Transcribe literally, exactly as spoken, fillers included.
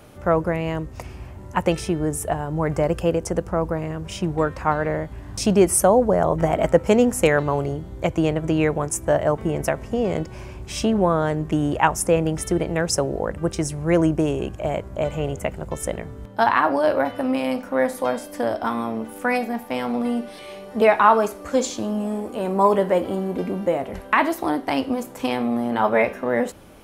program. I think she was uh, more dedicated to the program. She worked harder. She did so well that at the pinning ceremony at the end of the year, once the L P Ns are pinned, she won the Outstanding Student Nurse Award, which is really big at, at Haney Technical Center. Uh, I would recommend CareerSource to um, friends and family. They're always pushing you and motivating you to do better. I just want to thank Miz Tamlin over at CareerSource.